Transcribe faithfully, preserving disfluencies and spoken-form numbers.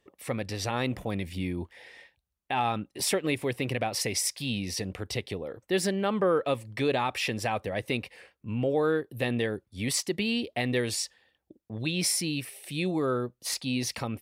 from a design point of view, um, certainly if we're thinking about, say, skis in particular, there's a number of good options out there. I think more than there used to be, and there's we see fewer skis come